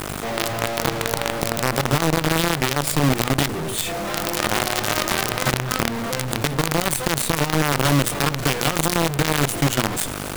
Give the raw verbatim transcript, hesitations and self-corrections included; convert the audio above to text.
Ja sam Jandinović. Dobrodošli sa vama vreme sporta i razvoja, da stižemo se.